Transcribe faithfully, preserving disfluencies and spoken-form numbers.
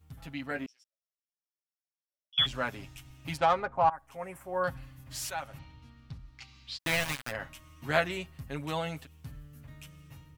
to be ready. He's ready. He's on the clock twenty-four seven. Standing there, ready and willing to